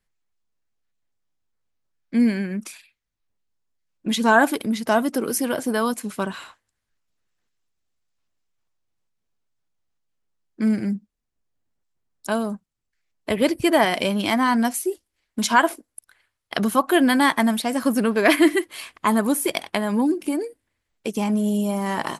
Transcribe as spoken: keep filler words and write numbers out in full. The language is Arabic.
امم مش هتعرفي مش هتعرفي ترقصي الرقص دوت في فرح. امم اه. غير كده يعني انا عن نفسي مش هعرف. بفكر ان انا انا مش عايزه اخد ذنوب بقى. انا بصي انا ممكن يعني